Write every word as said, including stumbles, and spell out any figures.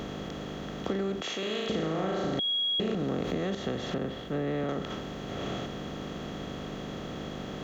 включить разные фильмы ссср